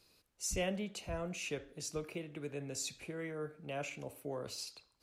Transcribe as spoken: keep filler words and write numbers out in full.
Sandy Township is located within the Superior National Forest.